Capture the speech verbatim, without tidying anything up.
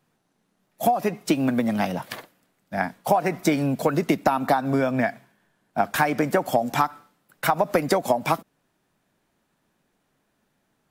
ข้อเท็จจริงมันเป็นยังไงล่ะนะข้อเท็จจริงคนที่ติดตามการเมืองเนี่ยใครเป็นเจ้าของพรรคคำว่าเป็นเจ้าของพรรค